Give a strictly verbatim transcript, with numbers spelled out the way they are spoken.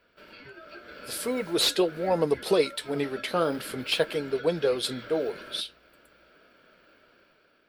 The food was still warm on the plate when he returned from checking the windows and doors.